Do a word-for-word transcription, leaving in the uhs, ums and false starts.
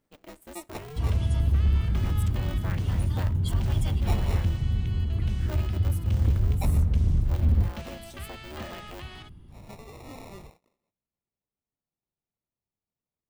Because this way, it's cool for me, but sometimes I feel like I'm hurting people's feelings, but in reality, it's just like not worth it.